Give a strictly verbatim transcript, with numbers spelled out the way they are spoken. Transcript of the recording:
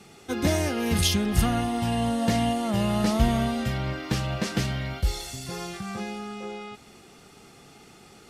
הדרך שלך